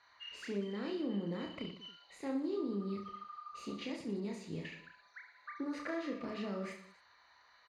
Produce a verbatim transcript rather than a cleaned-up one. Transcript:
Сильна и умна ты, сомнений нет, сейчас меня съешь. Ну скажи, пожалуйста,